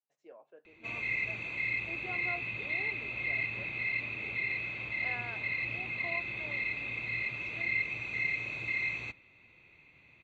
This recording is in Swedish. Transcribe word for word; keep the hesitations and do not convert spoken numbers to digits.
ja, för att det är hur gammalt är ni egentligen? Uh, vi är på